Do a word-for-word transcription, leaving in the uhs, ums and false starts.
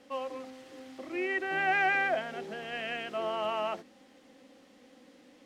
Ridente la